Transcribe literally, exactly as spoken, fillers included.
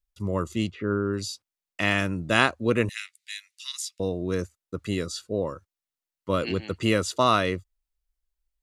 more features, and that wouldn't have been possible with the P S four. But mm-hmm. with the P S five,